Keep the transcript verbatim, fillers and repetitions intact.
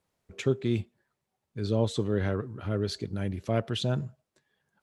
Turkey is also very high, high risk at ninety-five percent.